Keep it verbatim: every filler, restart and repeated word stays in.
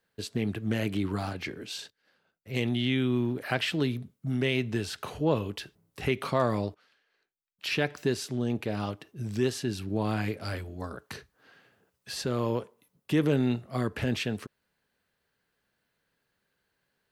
is named Maggie Rogers. And you actually made this quote, "Hey, Carl, check this link out. This is why I work." So given our penchant for